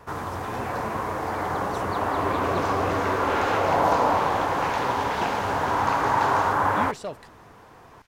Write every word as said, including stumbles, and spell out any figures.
You yourself